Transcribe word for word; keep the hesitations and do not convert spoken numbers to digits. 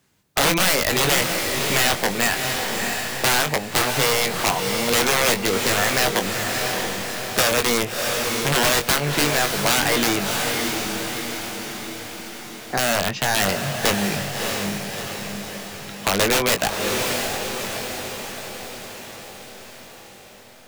เอ้ยไม่อันนี้เลยแม่ผมเนี่ยตอนนั้นผมฟังเพลงของเลเวลอยู่ใช่ไหมแม่ผมเกิดพอดีผมเลยตั้งชื่อแม่ผมว่าไอรีนเออใช่เป็นของเลเวลเวทอ่ะ